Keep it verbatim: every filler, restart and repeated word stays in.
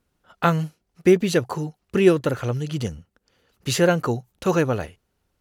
आं बे बिजाबखौ प्रि-अर्डार खालामनो गिदों। बिसोर आंखौ थगायबालाय?